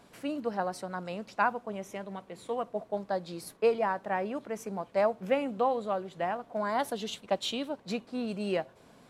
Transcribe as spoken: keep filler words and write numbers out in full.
fim do relacionamento, estava conhecendo uma pessoa, por conta disso, ele a atraiu para esse motel, vendou os olhos dela com essa justificativa de que iria